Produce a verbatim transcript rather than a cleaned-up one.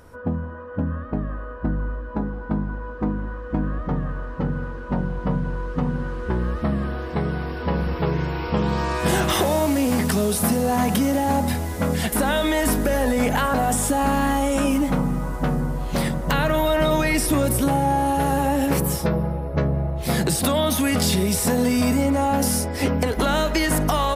Till I get up, time is barely on our side. I don't wanna waste what's left. The storms we chase are leading us, and love is all